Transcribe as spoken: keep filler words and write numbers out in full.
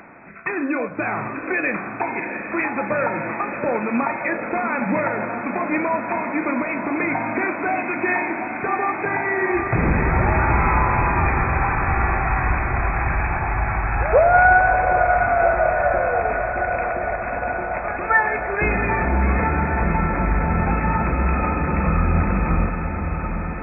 In your sound, spinning, funky, free as a bird. Up on the mic, it's time words. The funky mofo, you've been waiting for me. Here's the king, Double D.